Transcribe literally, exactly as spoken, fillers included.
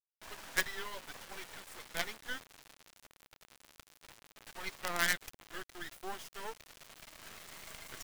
quick video of the twenty-two from Bennington, twenty-five Mercury four-stroke.